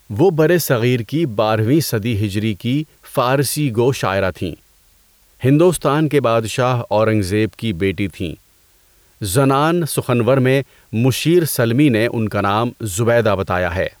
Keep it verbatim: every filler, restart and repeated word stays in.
وہ برصغیر کی بارہویں صدی ہجری کی فارسی گو شاعرہ تھیں۔ ہندوستان کے بادشاہ اورنگ زیب کی بیٹی تھیں۔ زنان سخنور میں مشیر سلمی نے ان کا نام زبیدہ بتایا ہے۔